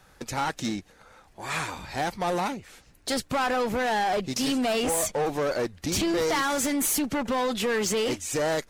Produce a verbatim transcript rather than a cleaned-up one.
Hockey, wow, half my life. Just brought over a, a D-Mace. Over a D-Mace. two thousand Super Bowl jersey. Exactly.